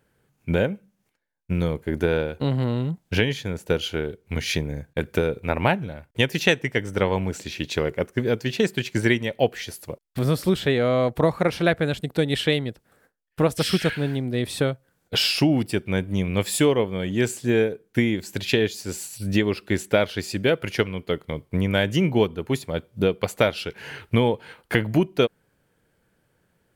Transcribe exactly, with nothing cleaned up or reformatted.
Да? Но когда Мгм. женщина старше мужчины, это нормально? Не отвечай ты как здравомыслящий человек, от- отвечай с точки зрения общества. Ну, слушай, э, Прохора Шаляпина ж никто не шеймит. Просто шутят над ним, да и все. Шутят над ним, но все равно, если ты встречаешься с девушкой старше себя, причем, ну так, ну, не на один год, допустим, а да, постарше, но как будто